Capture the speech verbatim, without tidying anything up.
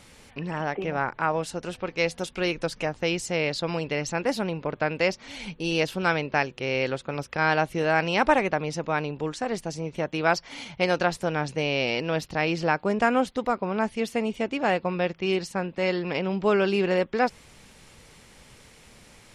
Nada, sí. Que va, a vosotros, porque estos proyectos que hacéis eh, son muy interesantes, son importantes y es fundamental que los conozca la ciudadanía para que también se puedan impulsar estas iniciativas en otras zonas de nuestra isla. Cuéntanos, Tupa, ¿cómo nació esta iniciativa de convertir Sant Elm en un pueblo libre de plástico?